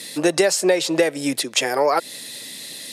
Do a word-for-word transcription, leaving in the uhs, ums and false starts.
the Destination Devy YouTube channel. I